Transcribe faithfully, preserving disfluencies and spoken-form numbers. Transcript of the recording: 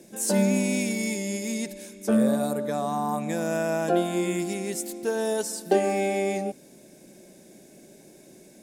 zieht, zergangen ist des Winds.